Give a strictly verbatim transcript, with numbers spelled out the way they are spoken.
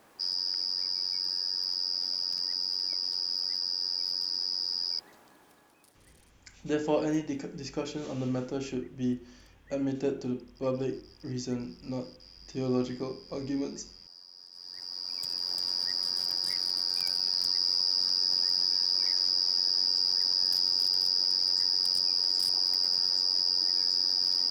Therefore any discussion on the matter should be admitted to public reason, not theological arguments.